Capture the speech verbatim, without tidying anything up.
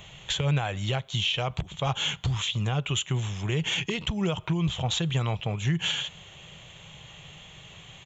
Alia, Kisha, Poufa, Poufina, tout ce que vous voulez, et tous leurs clones français bien entendu.